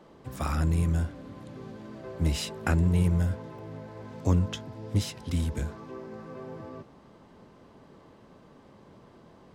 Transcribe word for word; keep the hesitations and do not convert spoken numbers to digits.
wahrnehme, mich annehme und mich liebe.